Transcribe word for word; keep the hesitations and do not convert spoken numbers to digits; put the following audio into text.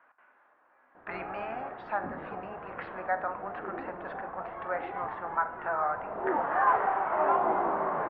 Primer s'han definit i explicat alguns conceptes que constitueixen el seu marc teòric.